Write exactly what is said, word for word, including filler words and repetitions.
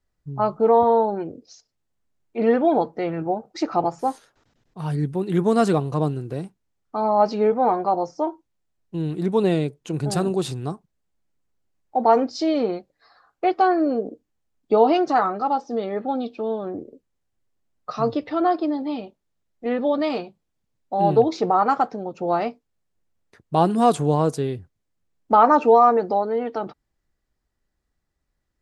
아, 음. 그럼, 일본 어때, 일본? 혹시 가봤어? 아, 일본? 일본 아직 안 가봤는데. 아, 아직 일본 안 가봤어? 음, 일본에 좀 괜찮은 응. 곳이 있나? 어, 많지. 일단, 여행 잘 안 가봤으면 일본이 좀 음, 가기 편하기는 해. 일본에, 어, 너 음. 혹시 만화 같은 거 좋아해? 만화 좋아하지. 만화 좋아하면 너는 일단